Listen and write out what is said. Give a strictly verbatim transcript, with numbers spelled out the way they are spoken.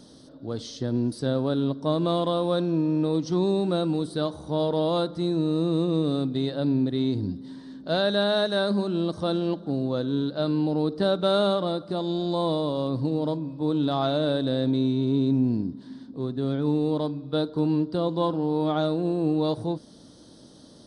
والشمس والقمر والنجوم مسخرات بأمره ألا له الخلق والأمر تبارك الله رب العالمين ادعوا ربكم تضرعا وخفيا